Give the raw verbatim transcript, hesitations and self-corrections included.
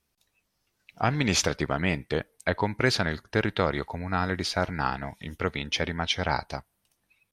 Amministrativamente è compresa nel territorio comunale di Sarnano, in provincia di Macerata.